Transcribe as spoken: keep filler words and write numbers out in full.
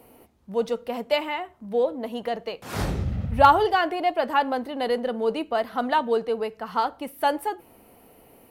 वो जो कहते हैं वो नहीं करते। राहुल गांधी ने प्रधानमंत्री नरेंद्र मोदी पर हमला बोलते हुए कहा कि संसद